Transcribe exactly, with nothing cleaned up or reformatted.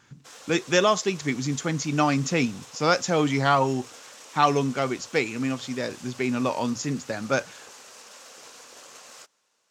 Their last league defeat was in twenty nineteen, so that tells you how how long ago it's been. I mean, obviously there, there's been a lot on since then, but